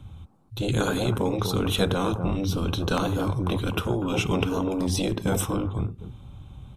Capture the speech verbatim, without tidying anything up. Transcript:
Die Erhebung solcher Daten sollte daher obligatorisch und harmonisiert erfolgen.